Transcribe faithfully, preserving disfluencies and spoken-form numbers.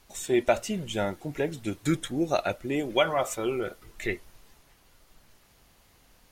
fait partie d'un complexe de deux tours appelé One Raffles Quay.